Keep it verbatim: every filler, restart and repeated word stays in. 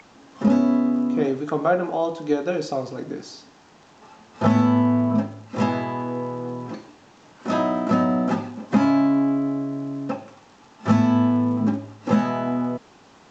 Okay, if we combine them all together, it sounds like this.